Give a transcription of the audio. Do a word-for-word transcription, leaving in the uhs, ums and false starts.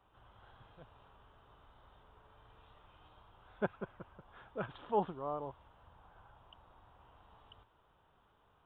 That's full throttle.